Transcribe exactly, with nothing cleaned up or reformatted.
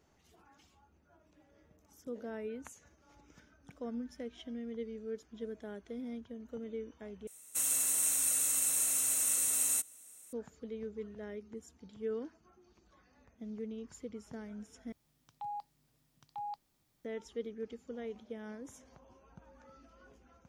So guys, comment section में मेरे viewers मुझे बताते हैं कि उनको मेरे idea, hopefully you will like this video and unique से डिज़ाइंस हैं, दैट्स वेरी ब्यूटीफुल आइडियाज़।